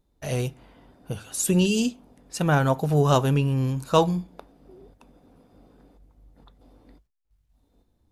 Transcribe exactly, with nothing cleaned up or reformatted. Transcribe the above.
Phải suy nghĩ xem là nó có phù hợp với mình không.